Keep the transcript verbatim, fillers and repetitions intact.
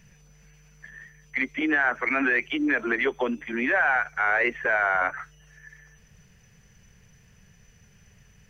Cristina Fernández de Kirchner le dio continuidad a esa